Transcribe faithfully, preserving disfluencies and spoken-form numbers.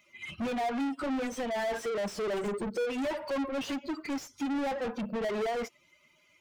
Y en abril comienzan a darse las horas de tutorías con proyectos que tienen la particularidad de